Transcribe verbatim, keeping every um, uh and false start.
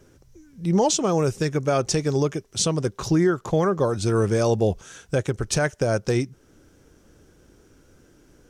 you also might want to think about taking a look at some of the clear corner guards that are available that can protect that. They